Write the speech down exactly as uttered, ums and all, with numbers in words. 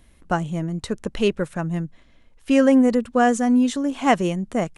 by him and took the paper from him, feeling that it was unusually heavy and thick.